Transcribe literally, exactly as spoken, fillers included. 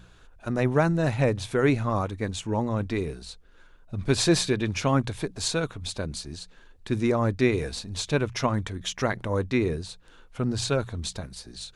and they ran their heads very hard against wrong ideas and persisted in trying to fit the circumstances to the ideas instead of trying to extract ideas from the circumstances.